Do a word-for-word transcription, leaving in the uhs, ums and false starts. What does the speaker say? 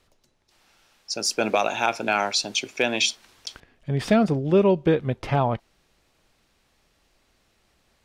So it's been about a half an hour since you're finished. And he sounds a little bit metallic.